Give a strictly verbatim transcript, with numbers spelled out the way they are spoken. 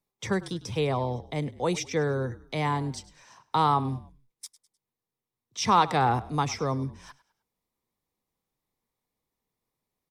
turkey tail and oyster and um, chaga mushroom.